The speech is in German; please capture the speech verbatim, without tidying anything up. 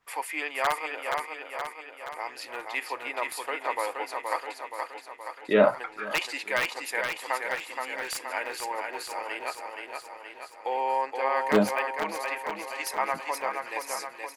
Vor vielen Jahren, Jahren, Jahren, Jahren haben sie eine D V D namens Völkerball rausgebracht. Ja. Mit richtig geil, richtig geil. Frankreich, in einer so einer großen Arena. Und da gab es eine Bundes-D V D, die hieß Anaconda im Netz.